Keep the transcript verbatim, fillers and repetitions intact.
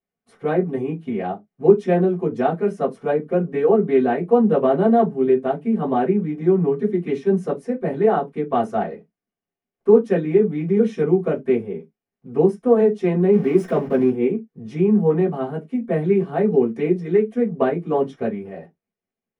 Subscribe नहीं किया वो चैनल को जाकर सब्सक्राइब कर दे और बेल आइकॉन दबाना ना भूले ताकि हमारी वीडियो नोटिफिकेशन सबसे पहले आपके पास आए। तो चलिए वीडियो शुरू करते हैं। दोस्तों ये चेन्नई बेस्ड कंपनी है जिन्होंने भारत की पहली high voltage electric bike launch करी है।